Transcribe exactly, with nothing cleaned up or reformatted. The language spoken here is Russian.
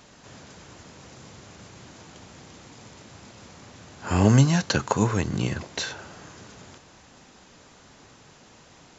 а у меня такого нет.